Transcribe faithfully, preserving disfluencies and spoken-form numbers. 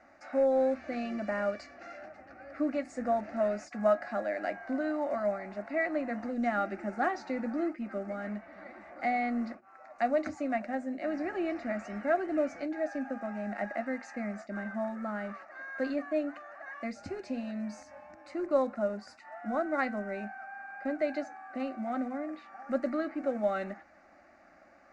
whole thing about who gets the goalpost, what color, like blue or orange. Apparently they're blue now because last year the blue people won. And I went to see my cousin. It was really interesting. Probably the most interesting football game I've ever experienced in my whole life. But you think, there's two teams, two goalposts, one rivalry. Couldn't they just paint one orange? But the blue people won.